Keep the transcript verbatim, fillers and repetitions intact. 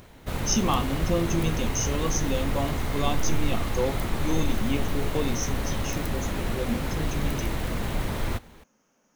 西马农村居民点是俄罗斯联邦弗拉基米尔州尤里耶夫波利斯基区所属的一个农村居民点。